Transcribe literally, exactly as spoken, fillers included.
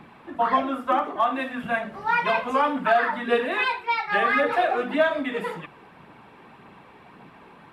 Babanızdan, annenizden yapılan vergileri devlete ödeyen birisiniz.